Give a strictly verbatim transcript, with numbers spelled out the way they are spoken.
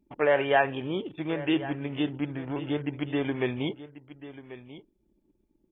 exemplaire yaa ngi nii su ngeen dee bind ngeen bind ngeen di bindee lu mel nii